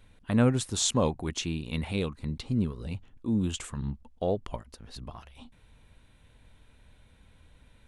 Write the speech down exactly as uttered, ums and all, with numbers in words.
I noticed the smoke, which he inhaled continually, oozed from all parts of his body.